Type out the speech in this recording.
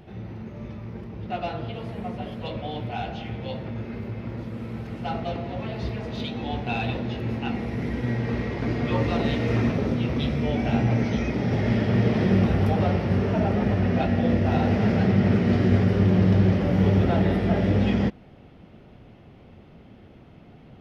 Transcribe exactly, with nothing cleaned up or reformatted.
にばん広瀬正彦モーターじゅうご、さんばん小林康モーターよんじゅうさん、よんばんゆきモーターはち、ごばん塚田正隆モーターなな、ろくばんさんじゅう